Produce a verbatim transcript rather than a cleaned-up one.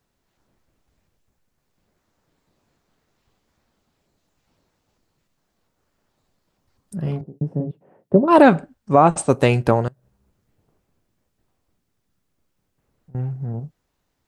É interessante. Tem uma área vasta até então, né? Uhum.